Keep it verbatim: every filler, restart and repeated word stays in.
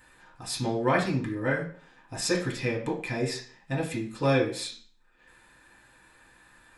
a small writing bureau, a secretaire bookcase, and a few clothes.